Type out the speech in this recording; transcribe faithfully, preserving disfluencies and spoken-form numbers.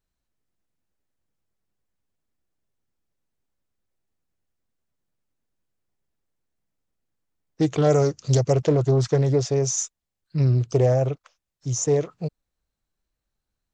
Sí, claro, y aparte lo que buscan ellos es mm, crear y ser